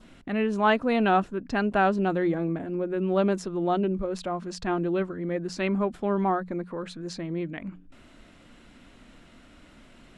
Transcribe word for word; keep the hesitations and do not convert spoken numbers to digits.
and it is likely enough that ten thousand other young men within the limits of the London Post Office town delivery made the same hopeful remark in the course of the same evening.